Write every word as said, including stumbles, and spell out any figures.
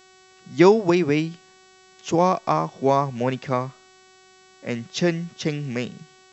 Yeo Wei Wei, Chua Ah Huwa Monica and Chen Cheng Mei